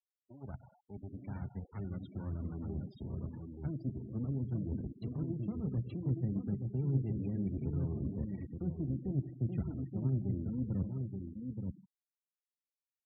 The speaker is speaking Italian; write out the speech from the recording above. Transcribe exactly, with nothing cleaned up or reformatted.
Ora è dedicate alla scuola manuale solo, anzi non voglio aggiungere, e cominciano da cinque impressioni degli anni di fronte. Queste edizioni speciali sono anche il libro, anche il libro